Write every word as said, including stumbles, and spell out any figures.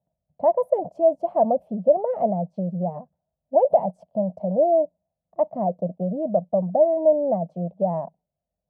ta kasance jiha mafi girma a Najeriya, wanda a cikinta ne aka ƙirƙiri babban birnin Najeriya.